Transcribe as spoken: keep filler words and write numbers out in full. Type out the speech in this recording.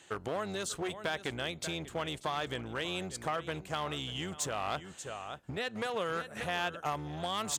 Born this week back in nineteen twenty-five in Rains, Carbon County, Utah, Ned Miller had a monster